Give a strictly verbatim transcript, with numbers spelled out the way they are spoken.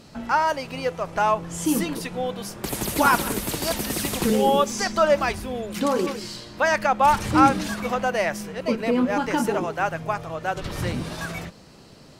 Alegria total. cinco segundos. quatro. quinhentos e cinco pontos. Detonei mais um. dois. Vai acabar a rodada essa. Eu nem lembro. É a terceira rodada, a quarta rodada, não sei.